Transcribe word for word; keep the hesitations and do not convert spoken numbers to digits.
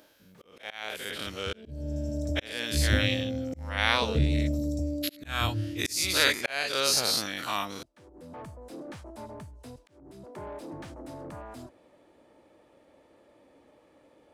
bad victimhood, identitarian morality. Now, it seems like that does have something in common with